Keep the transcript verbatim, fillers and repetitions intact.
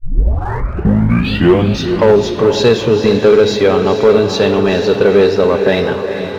Els processos d'integració no poden ser només a través de la feina.